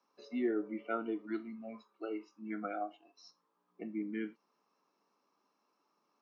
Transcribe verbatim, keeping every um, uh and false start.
This year, we found a really nice place near my office, and we moved